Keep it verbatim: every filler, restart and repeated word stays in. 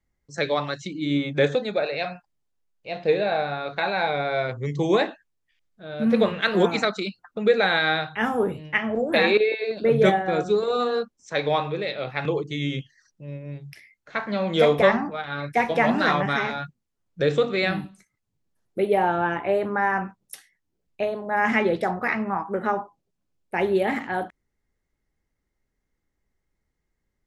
Sài Gòn mà chị đề xuất như vậy là em em thấy là khá là hứng thú ấy. Ừ. Ờ, thế còn ăn uống thì Ờ. sao chị? Không biết là À, ôi, ừm, ăn uống cái hả? Bây ẩm thực ở giờ giữa Sài Gòn với lại ở Hà Nội thì ừm, khác nhau chắc nhiều không? chắn Và chắc có món chắn là nào nó khác. mà đề xuất với Ừ. em? Bây giờ à, em à, em à, hai vợ chồng có ăn ngọt được không? Tại vì á, ở